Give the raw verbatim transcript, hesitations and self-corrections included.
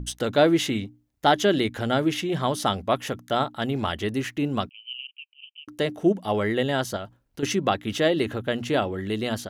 पुस्तकाविशीं, ताच्या लेखनाविशीं हांव सांगपाक शकतां आनी म्हाजे दिश्टीन म्हाका तें खूब आवडलेलें आसा, तशीं बाकीच्याय लेखकांचीं आवडलेलीं आसा